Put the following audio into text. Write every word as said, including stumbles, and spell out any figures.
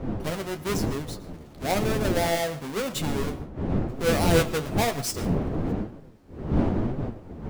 candidate visitors wandering along the ridge here where I have been harvesting.